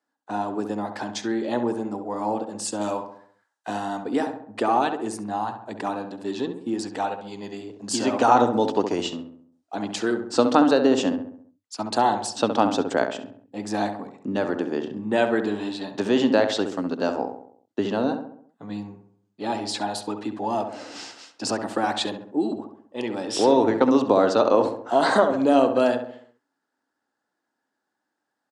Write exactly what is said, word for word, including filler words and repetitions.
uh, within our country and within the world. And so, um, but yeah, God is not a God of division. He is a God of unity. And He's so, a God of multiplication. I mean, true. Sometimes addition. Sometimes. Sometimes subtraction. Exactly. Never division. Never division. Division's actually from the devil. Did you know that? I mean, yeah, he's trying to split people up. Just like a fraction. Ooh. Anyways. Whoa, here come those bars. Uh-oh. Um, no, but